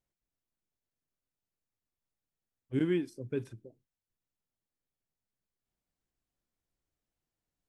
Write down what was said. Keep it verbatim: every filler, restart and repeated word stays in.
Oui, oui, en fait, c'est pas.